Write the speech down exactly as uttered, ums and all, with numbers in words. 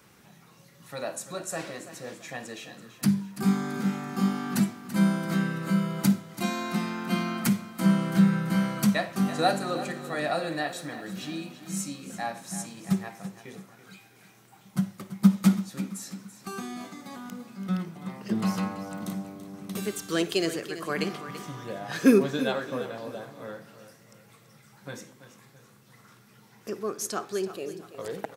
for that split second to transition. Okay, so that's a little trick for you. Other than that, just remember G, C, F, C, and F. Here's it. Sweet. Oops. If it's blinking, is it recording? Yeah. Was it not recording the whole time? Or... Let me see. It won't stop blinking. Oh, really?